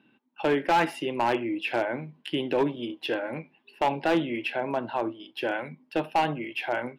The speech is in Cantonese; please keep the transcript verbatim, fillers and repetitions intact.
去街市買魚腸，見到姨丈，放低魚腸問候姨丈，執返魚腸